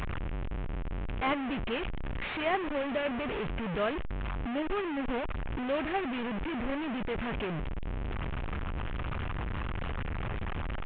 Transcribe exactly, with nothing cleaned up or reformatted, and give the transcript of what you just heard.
একদিকে শেয়ার হোল্ডারদের একটি দল মুহুর্মুহু লোধার বিরুদ্ধে ধ্বনি দিতে থাকেন।